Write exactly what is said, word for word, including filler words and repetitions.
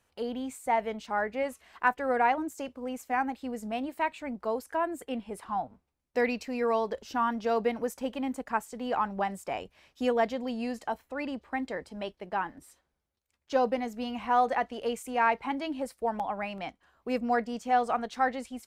eighty-seven charges after Rhode Island State Police found that he was manufacturing ghost guns in his home. thirty-two-year-old Sean Jobin was taken into custody on Wednesday. He allegedly used a three D printer to make the guns. Jobin is being held at the A C I pending his formal arraignment. We have more details on the charges he's